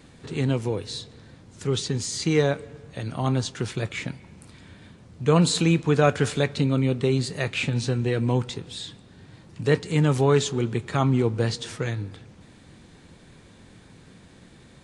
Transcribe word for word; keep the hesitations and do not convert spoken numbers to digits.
inner voice through sincere and honest reflection. Don't sleep without reflecting on your day's actions and their motives. That inner voice will become your best friend.